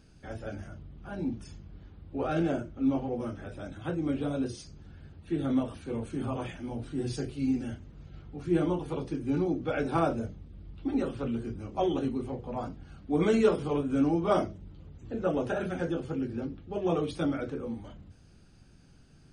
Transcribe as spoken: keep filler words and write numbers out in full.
نبحث عنها، أنت وأنا المفروض نبحث عنها. هذه مجالس فيها مغفرة وفيها رحمة وفيها سكينة وفيها مغفرة الذنوب. بعد هذا من يغفر لك الذنوب؟ الله يقول في القرآن ومن يغفر الذنوب إلا الله. تعرف أحد يغفر لك ذنب؟ والله لو اجتمعت الأمة